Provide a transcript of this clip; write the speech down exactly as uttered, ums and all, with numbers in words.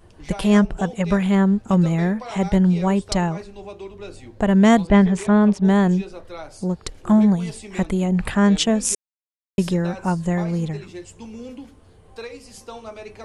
The camp of Ibrahim Omer had been wiped out, but Ahmed Ben Hassan's men looked only at the unconscious figure of their leader.